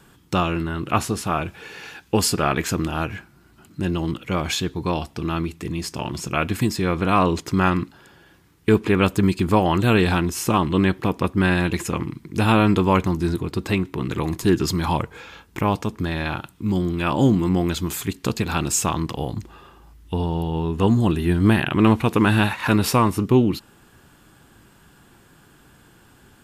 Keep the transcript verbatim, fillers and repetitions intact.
alltså så här, och sådär liksom när, när någon rör sig på gatorna mitt inne i stan och sådär. Det finns ju överallt, men jag upplever att det är mycket vanligare i Härnösand. Och när jag pratat med liksom, det här har ändå varit något som jag har tänkt på under lång tid och som jag har pratat med många om, och många som har flyttat till Härnösand om, och de håller ju med. Men när man pratar med Härnösandsbor